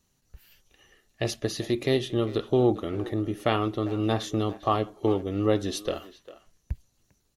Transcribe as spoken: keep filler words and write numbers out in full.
A specification of the organ can be found on the National Pipe Organ Register.